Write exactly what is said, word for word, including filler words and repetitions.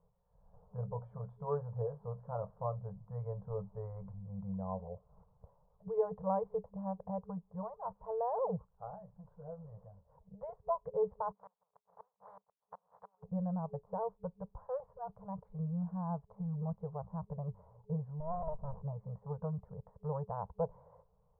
in a book, short stories of his, so it's kind of fun to dig into a big, meaty novel. We are delighted to have Edward join us. Hello. Hi, thanks for having me again. This book is fascinating in and of itself, but the personal connection you have to much of what's happening is really fascinating, so we're going to explore that. But